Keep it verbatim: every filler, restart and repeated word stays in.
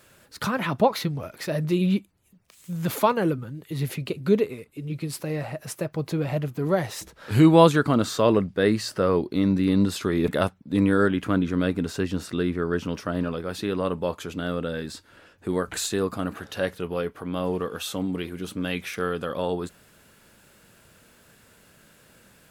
It's kind of how boxing works. And the the fun element is if you get good at it and you can stay a, a step or two ahead of the rest. Who was your kind of solid base, though, in the industry? At, in your early twenties, you're making decisions to leave your original trainer. Like, I see a lot of boxers nowadays who are still kind of protected by a promoter or somebody who just makes sure they're always...